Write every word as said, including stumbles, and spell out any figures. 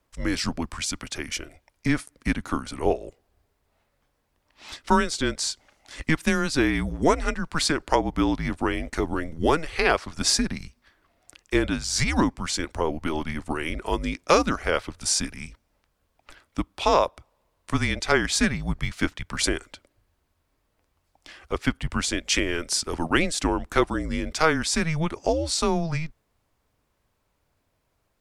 measurable precipitation, if it occurs at all. For instance, if there is a one hundred percent probability of rain covering one half of the city, and a zero percent probability of rain on the other half of the city, the pop for the entire city would be fifty percent. A fifty percent chance of a rainstorm covering the entire city would also lead